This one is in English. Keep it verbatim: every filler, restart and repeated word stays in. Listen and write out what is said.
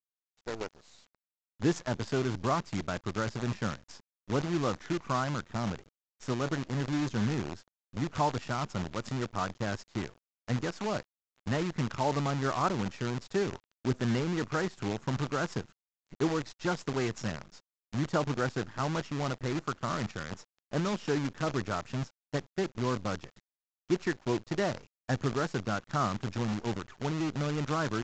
Stay with us. This episode is brought to you by Progressive Insurance. Whether you love true crime or comedy, celebrity interviews or news, you call the shots on what's in your podcast queue. And guess what? Now you can call them on your auto insurance too, with the Name Your Price tool from Progressive. It works just the way it sounds. You tell Progressive how much you want to pay for car insurance, and they'll show you coverage options that fit your budget. Get your quote today at Progressive dot com to join the over twenty-eight million drivers